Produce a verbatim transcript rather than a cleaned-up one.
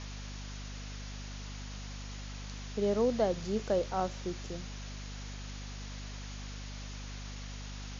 природа дикой африки